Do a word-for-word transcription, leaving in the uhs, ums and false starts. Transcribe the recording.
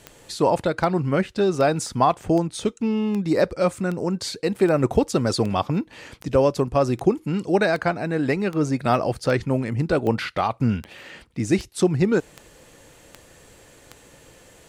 so oft er kann und möchte, sein Smartphone zücken, die App öffnen und entweder eine kurze Messung machen, die dauert so ein paar Sekunden, oder er kann eine längere Signalaufzeichnung im Hintergrund starten. Die Sicht zum Himmel